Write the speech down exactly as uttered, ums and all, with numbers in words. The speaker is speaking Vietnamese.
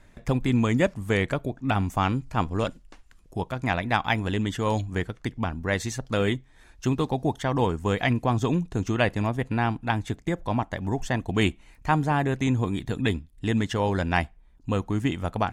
Thông tin mới nhất về các cuộc đàm phán thảo luận của các nhà lãnh đạo Anh và Liên minh châu Âu về các kịch bản Brexit sắp tới. Chúng tôi có cuộc trao đổi với anh Quang Dũng, thường trú Đài Tiếng nói Việt Nam đang trực tiếp có mặt tại Bruxelles của Bỉ, tham gia đưa tin hội nghị thượng đỉnh Liên minh châu Âu lần này. Mời quý vị và các bạn